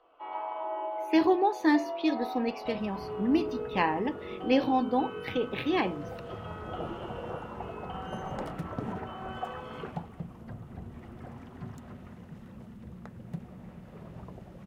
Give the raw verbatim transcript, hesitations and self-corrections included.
Ses romans s'inspirent de son expérience médicale, les rendant très réalistes.